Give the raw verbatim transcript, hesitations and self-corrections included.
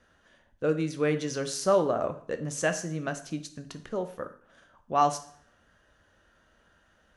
though these wages are so low that necessity must teach them to pilfer, whilst